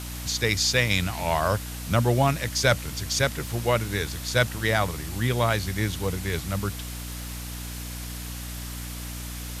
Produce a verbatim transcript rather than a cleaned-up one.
stay sane are, number one, acceptance. Accept it for what it is. Accept reality. Realize it is what it is. Number two,